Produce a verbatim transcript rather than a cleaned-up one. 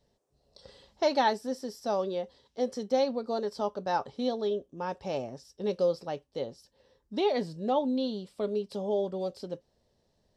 Hey guys, this is Sonia, and today we're going to talk about healing my past. And it goes like this. There is no need for me to hold on to the